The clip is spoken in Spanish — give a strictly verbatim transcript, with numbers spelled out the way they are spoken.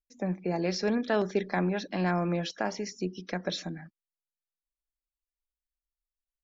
existenciales suelen traducir cambios en la homeostasis psíquica personal.